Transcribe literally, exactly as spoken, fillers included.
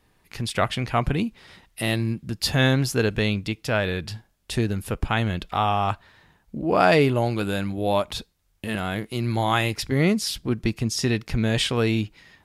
construction company, and the terms that are being dictated to them for payment are way longer than what, you know, in my experience, would be considered commercially